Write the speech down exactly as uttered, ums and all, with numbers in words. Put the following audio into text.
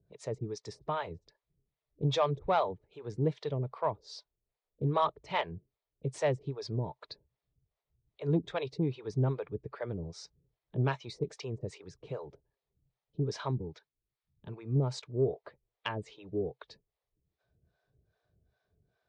it says he was despised. In John twelve, he was lifted on a cross. In Mark ten, it says he was mocked. In Luke twenty-two, he was numbered with the criminals, and Matthew sixteen says he was killed. He was humbled, and we must walk as he walked.